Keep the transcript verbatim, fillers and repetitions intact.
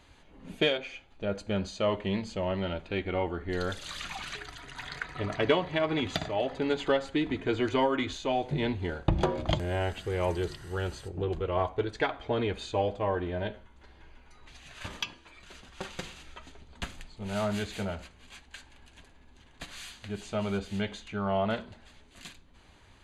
fish that's been soaking, so I'm going to take it over here. And I don't have any salt in this recipe because there's already salt in here. And actually, I'll just rinse a little bit off, but it's got plenty of salt already in it. So now I'm just going to get some of this mixture on it.